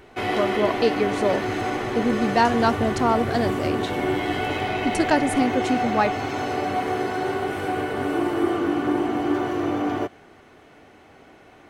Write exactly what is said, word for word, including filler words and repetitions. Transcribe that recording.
or well, eight years old. It would be bad enough in a child of Enna's age. He took out his handkerchief and wiped it.